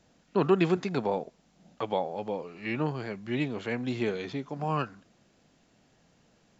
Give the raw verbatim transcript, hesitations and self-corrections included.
no don't even think about about about you know have building a family here I say come on